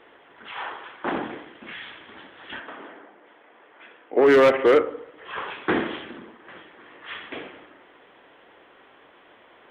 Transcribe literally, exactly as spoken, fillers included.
All your effort